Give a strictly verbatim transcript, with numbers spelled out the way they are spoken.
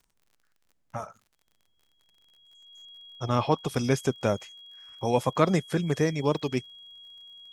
ه- انا هحطه في الليست بتاعتي. هو فكرني بفيلم تاني برضه